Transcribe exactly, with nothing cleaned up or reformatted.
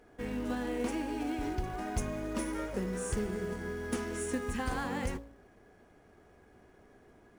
ไหมเป็นสิ่งสุดท้าย